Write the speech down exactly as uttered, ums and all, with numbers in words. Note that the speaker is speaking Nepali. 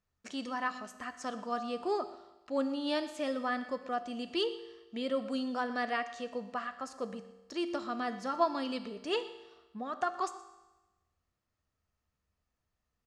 द्वारा हस्ताक्षर गरिएको पोन्नियिन सेल्वानको प्रतिलिपि मेरो बुइँगलमा राखिएको बाकसको भित्री तहमा जब मैले भेटेँ, म त कस